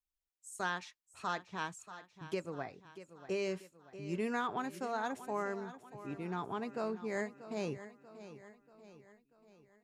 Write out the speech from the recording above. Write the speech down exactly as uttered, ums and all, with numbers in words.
slash podcast giveaway. If you do not want to fill out a form, if you do not want to go here, hey,